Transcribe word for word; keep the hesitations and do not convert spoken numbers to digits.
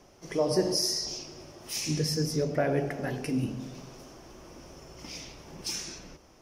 closets. This is your private balcony.